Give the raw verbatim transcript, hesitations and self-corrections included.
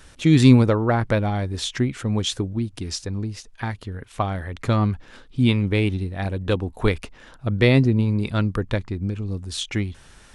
Choosing with a rapid eye the street from which the weakest and least accurate fire had come, he invaded it at a double quick, abandoning the unprotected middle of the street.